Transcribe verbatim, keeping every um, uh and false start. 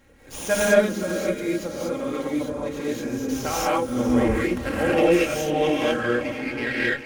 Seven centimeters of the South Korea, and only a small number here.